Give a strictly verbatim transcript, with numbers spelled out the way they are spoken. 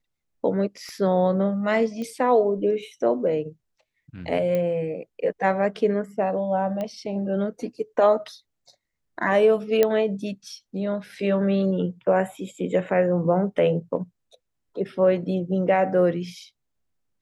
com muito sono, mas de saúde eu estou bem. Uhum. É, eu estava aqui no celular mexendo no TikTok, aí eu vi um edit de um filme que eu assisti já faz um bom tempo, que foi de Vingadores.